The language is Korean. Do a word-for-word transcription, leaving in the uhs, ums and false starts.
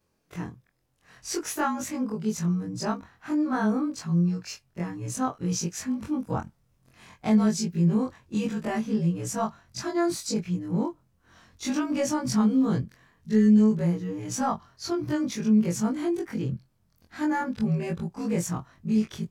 등 숙성 생고기 전문점 한마음 정육식당에서 외식 상품권, 에너지 비누 이루다 힐링에서 천연수제 비누, 주름 개선 전문 르누베르에서 손등 주름 개선 핸드크림, 하남 동네 복국에서 밀키트